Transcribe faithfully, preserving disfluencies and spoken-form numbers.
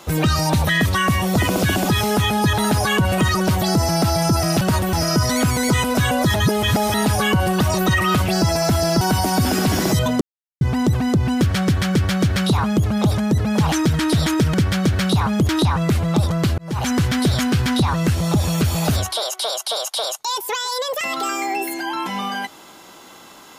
It's raining tacos.